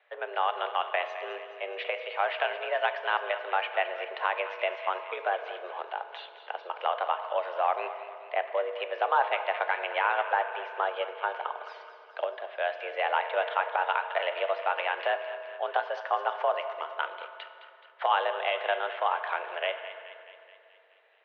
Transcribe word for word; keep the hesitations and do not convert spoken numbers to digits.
Im Norden und Nordwesten, in Schleswig-Holstein und Niedersachsen haben wir zum Beispiel eine sieben-Tage-Inzidenz von über siebenhundert. Das macht Lauterbach große Sorgen. Der positive Sommereffekt der vergangenen Jahre bleibt diesmal jedenfalls aus. Grund dafür ist die sehr leicht übertragbare aktuelle Virusvariante und dass es kaum noch Vorsichtsmaßnahmen gibt. Vor allem Älteren und Vorerkrankten reden.